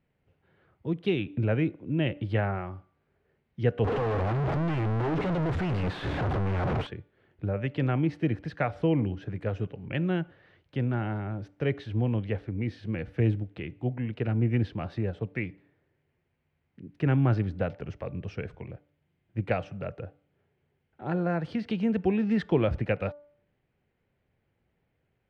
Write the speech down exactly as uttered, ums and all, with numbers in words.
Οκ, okay, δηλαδή, ναι, για, για το τώρα, ναι, εννοείς και να το αποφύγεις σε αυτή την άποψη. Δηλαδή και να μην στηριχτείς καθόλου σε δικά σου δεδομένα και να τρέξεις μόνο διαφημίσεις με Facebook και Google και να μην δίνεις σημασία στο τι. Και να μην μαζεύεις data τέλος πάντων τόσο εύκολα. Δικά σου data. Αλλά αρχίζει και γίνεται πολύ δύσκολο αυτή η κατάσταση.